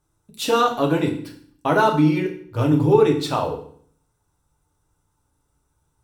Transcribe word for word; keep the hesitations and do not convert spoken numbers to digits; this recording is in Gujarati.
ઇચ્છા અગણિત, અડાબીડ, ઘનઘોર ઇચ્છાઓ.